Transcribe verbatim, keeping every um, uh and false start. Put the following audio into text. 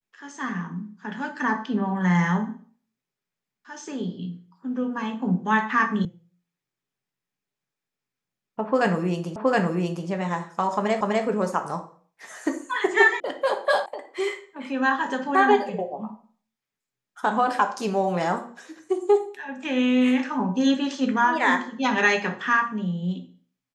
ข้อสามขอโทษครับกี่โมงแล้วข้อสี่คุณรู้ไหมผมวาดภาพนี้เขาพูดกับหนูอยู่จริงๆพูดกับหนูอยู่จริงๆใช่ไหมคะเขาเขาไม่ได้เขาไม่ได้คุยโทรศัพท์เนาะ ใช่เราคิดว่าเขาจะพูดถ้าอะไรเป็นหนูอะขอโทษครับกี่โมงแล้ว โอเคของพี่พี่คิดว่าพี่คุณอะคิดอย่างไรกับภาพนี้